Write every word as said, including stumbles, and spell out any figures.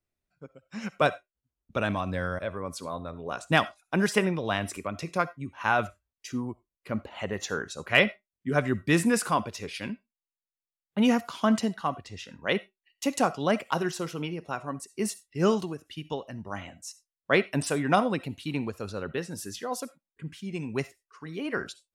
but but I'm on there every once in a while nonetheless. Now, understanding the landscape. On TikTok, you have two competitors, okay? You have your business competition and you have content competition, right? TikTok, like other social media platforms, is filled with people and brands, right? And so you're not only competing with those other businesses, you're also competing with creators.